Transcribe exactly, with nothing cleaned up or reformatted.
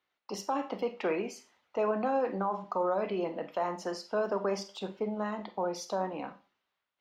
Despite the victories, there were no Novgorodian advances further west to Finland or Estonia.